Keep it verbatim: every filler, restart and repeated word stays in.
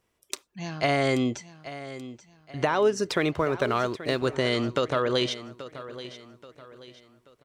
Yeah. And and that was a turning point within our within both our relation, both our relation, both our relation, both our relation.